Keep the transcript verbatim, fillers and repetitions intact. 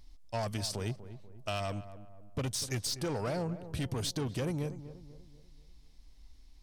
obviously, um, but it's it's still around. People are still getting it.